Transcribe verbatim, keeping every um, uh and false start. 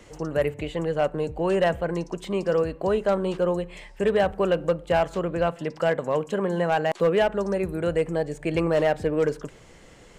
Full verification के साथ में, कोई रेफर नहीं, कुछ नहीं करोगे, कोई काम नहीं करोगे, फिर भी आपको लगभग चार सौ रुपये का फ्लिपकार्ट वाउचर मिलने वाला है। तो अभी आप लोग मेरी वीडियो देखना जिसकी लिंक मैंने आपसे वीडियो डिस्क्रिप्शन